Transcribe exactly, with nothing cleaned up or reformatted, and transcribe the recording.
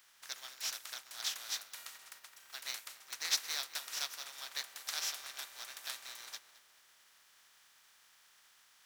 કરવાનું સરકારનું આશ્વાસન અને વિદેશથી આવતા મુસાફરો માટે ઓછા સમયના ક્વોરન્ટાઇનની યોજના